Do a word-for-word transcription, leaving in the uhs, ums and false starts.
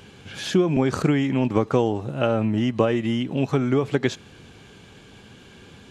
so mooi groei en ontwikkel um, hier by die ongelooflike